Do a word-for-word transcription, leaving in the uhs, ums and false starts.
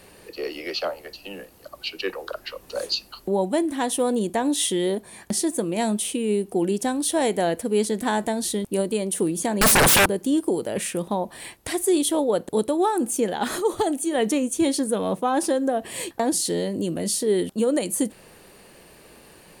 姐一个像一个亲人一样，是这种感受在一起。我问他说你当时是怎么样去鼓励张帅的，特别是他当时有点处于像你所说的低谷的时候，他自己说我我都忘记了忘记了这一切是怎么发生的。当时你们是有哪次